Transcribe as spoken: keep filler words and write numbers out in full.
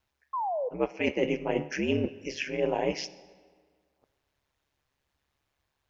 I'm afraid that if my dream is realized,